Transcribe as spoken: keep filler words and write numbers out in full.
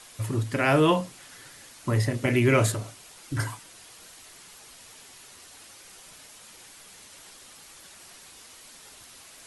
frustrado puede ser peligroso.